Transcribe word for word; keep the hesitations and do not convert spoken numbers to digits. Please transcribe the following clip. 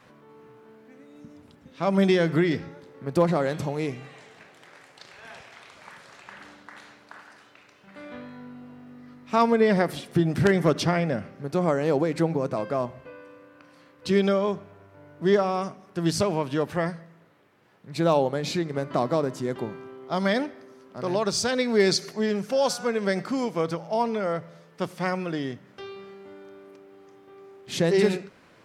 How many agree? 你们多少人同意？How many have been praying for China? 你们多少人有为中国祷告？ Do you know we are the result of your prayer? 你知道我们是你们祷告的结果。Amen. The Lord is sending reinforcement in Vancouver to honor the family. 神就是